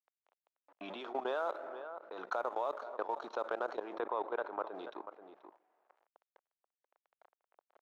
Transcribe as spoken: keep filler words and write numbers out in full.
Hirigunea elkargoak egokitzapenak egiteko aukerak ematen ditu.